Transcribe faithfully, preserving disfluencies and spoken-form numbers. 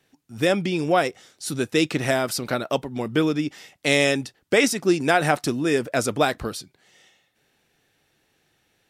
them being white so that they could have some kind of upward mobility and basically not have to live as a black person.